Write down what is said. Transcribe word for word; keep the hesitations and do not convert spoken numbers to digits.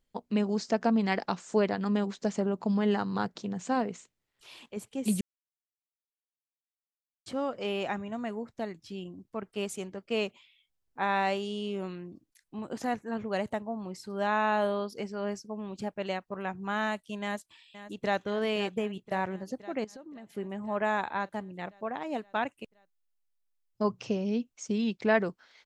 me gusta caminar afuera, no me gusta hacerlo como en la máquina, ¿sabes? Es que Y sí, yo, de hecho, eh, a mí no me gusta el gym porque siento que hay, mm, mu- o sea, los lugares están como muy sudados, eso es como mucha pelea por las máquinas y trato de, de evitarlo. Entonces, por eso me fui mejor a, a caminar por ahí al parque. ok, sí, claro.